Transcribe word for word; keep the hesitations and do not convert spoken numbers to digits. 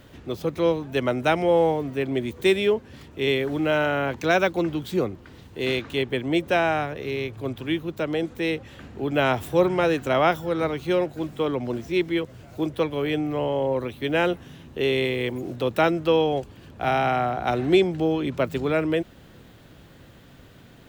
Nosotros demandamos del Ministerio eh, una clara conducción eh, que permita eh, construir justamente una forma de trabajo en la región junto a los municipios, junto al gobierno regional, eh, dotando a, al MIMBU y particularmente